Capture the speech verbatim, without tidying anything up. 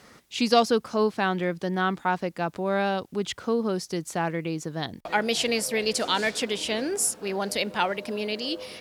She's also co-founder of the nonprofit Gapora, which co-hosted Saturday's event. Our mission is really to honor traditions. We want to empower the community